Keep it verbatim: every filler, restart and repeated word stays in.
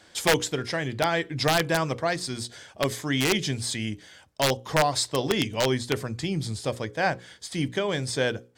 It's folks that are trying to die, drive down the prices of free agency across the league, all these different teams and stuff like that. Steve Cohen said,